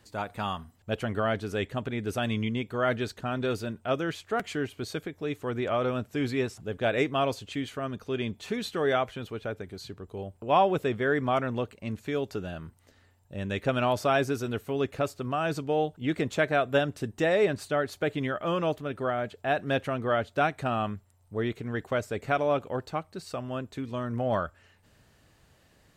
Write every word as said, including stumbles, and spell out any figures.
dot com. Metron Garage is a company designing unique garages, condos, and other structures specifically for the auto enthusiast. They've got eight models to choose from, including two-story options, which I think is super cool, all with a very modern look and feel to them. And they come in all sizes, and they're fully customizable. You can check out them today and start speccing your own ultimate garage at metron garage dot com, where you can request a catalog or talk to someone to learn more.